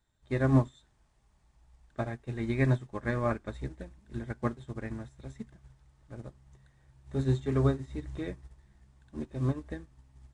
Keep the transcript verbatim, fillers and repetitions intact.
quieramos para que le lleguen a su correo al paciente y le recuerde sobre nuestra cita, ¿verdad? Entonces yo le voy a decir que únicamente